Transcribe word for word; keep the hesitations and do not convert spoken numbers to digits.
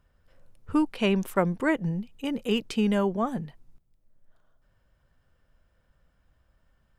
Who came from Britain in eighteen oh one?